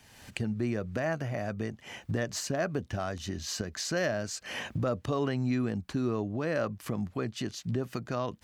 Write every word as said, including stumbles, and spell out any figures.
can be a bad habit that sabotages success by pulling you into a web from which it's difficult